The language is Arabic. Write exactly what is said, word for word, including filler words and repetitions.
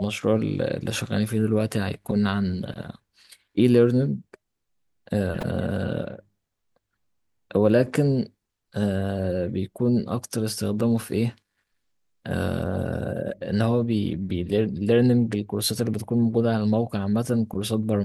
المشروع اللي شغالين فيه دلوقتي هيكون عن اي ليرنينج، ولكن آه، بيكون اكتر استخدامه في ايه؟ آه، ان هو بي بي ليرنينج الكورسات اللي بتكون موجودة على الموقع عامة، كورسات